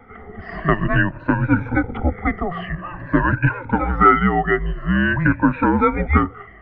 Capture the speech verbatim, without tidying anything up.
Ça veut dire, ça veut dire que vous êtes trop prétentieux. Ça veut dire que vous allez organiser quelque chose pour que